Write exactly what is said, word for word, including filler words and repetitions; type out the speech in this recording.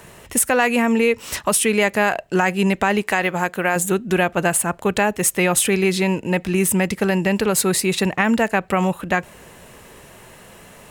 त्यसका लागि हामीले अस्ट्रेलियाका लागि नेपाली कार्यवाहक राजदूत दुरापदा सापकोटा, त्यस्तै Australian Nepalese medical end dental association एम्डाका प्रमुख डाक्टर